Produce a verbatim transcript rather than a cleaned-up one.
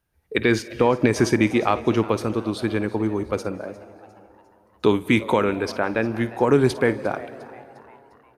It is not necessary कि आपको जो पसंद हो दूसरे जने को भी वही पसंद आए। तो we got to understand and we got to respect that.